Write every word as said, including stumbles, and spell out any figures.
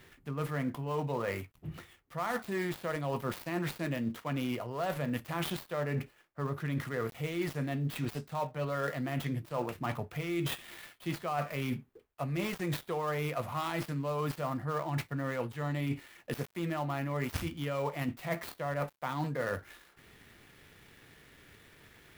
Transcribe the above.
delivering globally. Prior to starting Oliver Sanderson in twenty eleven, Natasha started her recruiting career with Hays, and then she was a top biller and managing consultant with Michael Page. She's got a amazing story of highs and lows on her entrepreneurial journey as a female minority C E O and tech startup founder.